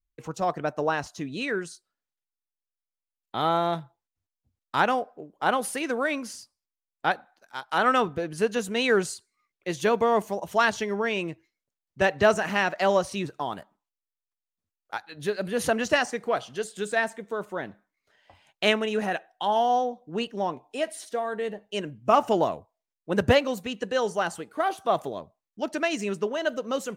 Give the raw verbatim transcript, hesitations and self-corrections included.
if we're talking about the last two years, uh, I don't, I don't see the rings. I, I, I don't know. Is it just me, or is, is Joe Burrow f- flashing a ring that doesn't have L S U on it? I, just, I'm just, I'm just asking a question. Just, just asking for a friend. And when you had all week long, it started in Buffalo when the Bengals beat the Bills last week. Crushed Buffalo. Looked amazing. It was the win of the most